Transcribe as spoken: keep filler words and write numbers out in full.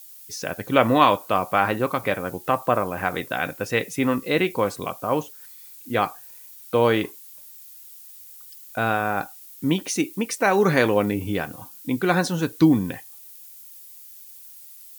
että kyllä mua ottaa päähän joka kerta, kun Tapparalle hävitään, että se, siinä on erikoislataus, ja toi, ää, miksi, miksi tämä urheilu on niin hienoa, niin kyllähän se on se tunne.